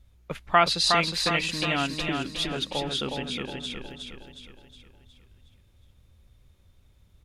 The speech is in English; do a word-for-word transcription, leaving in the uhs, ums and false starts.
of processing finished neon tubes has also been used.